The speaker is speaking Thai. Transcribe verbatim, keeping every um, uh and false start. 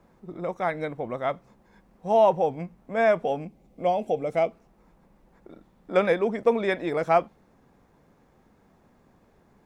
แล้วการเงินผมล่ะครับพ่อผมแม่ผมน้องผมล่ะครับแล้วไหนลูกที่ต้องเรียนอีกล่ะครับ